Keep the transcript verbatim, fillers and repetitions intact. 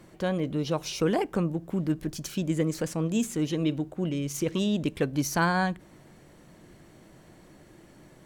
Et de Georges Chollet, comme beaucoup de petites filles des années soixante-dix, j'aimais beaucoup les séries des Clubs des Cinq.